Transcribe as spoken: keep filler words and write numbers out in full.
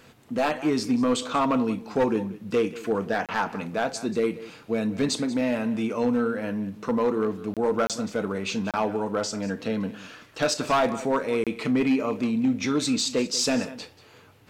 That is the most commonly quoted date for that happening. That's the date when Vince McMahon, the owner and promoter of the World Wrestling Federation, now World Wrestling Entertainment, testified before a committee of the New Jersey State Senate